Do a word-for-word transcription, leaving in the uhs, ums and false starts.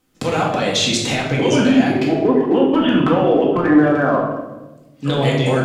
Put out by it. She's tapping his back. What, what was his goal of putting that out? No idea.